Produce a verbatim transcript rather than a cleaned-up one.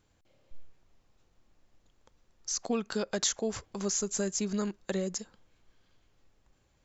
сколько очков в ассоциативном ряде